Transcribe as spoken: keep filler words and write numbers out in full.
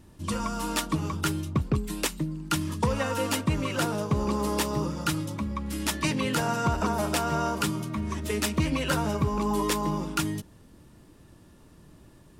Oh yeah, baby, give me love, oh. Give me love, baby, give me love, oh.